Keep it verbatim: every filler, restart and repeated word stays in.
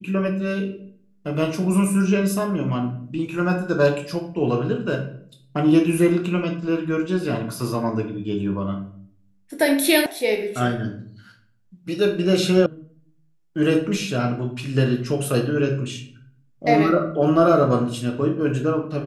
kilometre, ya ben çok uzun süreceğini sanmıyorum. Hani bin kilometre de belki çok da olabilir de. Hani yedi yüz elli kilometreleri göreceğiz yani kısa zamanda gibi geliyor bana. Zaten Kia Kia gücü. Aynen. Bir de bir de şey üretmiş yani bu pilleri çok sayıda üretmiş. Onları Evet. onları arabanın içine koyup önceden o tabii